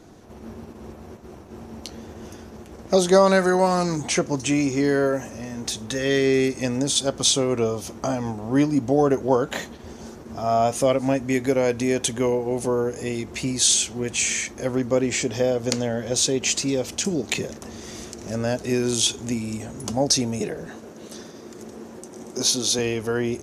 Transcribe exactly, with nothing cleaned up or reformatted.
How's it going, everyone? Triple G here, and today in this episode of I'm Really Bored at Work, uh, I thought it might be a good idea to go over a piece which everybody should have in their S H T F toolkit, and that is the multimeter. This is a very